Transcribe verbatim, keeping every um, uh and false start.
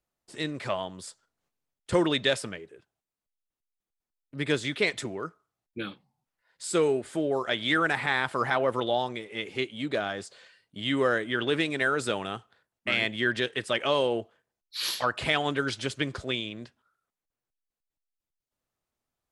incomes totally decimated because you can't tour. No. So for a year and a half or however long it, it hit you guys, you are, you're living in Arizona right. and you're just, it's like, oh, our calendar's just been cleaned.